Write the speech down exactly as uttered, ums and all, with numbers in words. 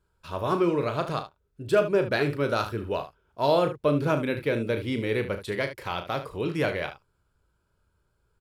ہوا میں اڑ رہا تھا جب میں بینک میں داخل ہوا اور پندرہ منٹ کے اندر ہی میرے بچے کا کھاتہ کھول دیا گیا۔